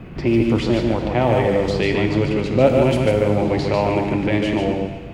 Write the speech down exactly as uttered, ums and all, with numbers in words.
fifteen percent mortality in those seedlings, which was much better than what we saw in the conventional